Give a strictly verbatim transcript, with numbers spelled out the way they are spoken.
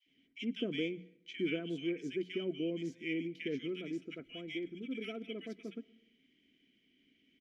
E também tivemos o Ezequiel Gomes, ele que é jornalista da CoinGate. Muito obrigado pela participação.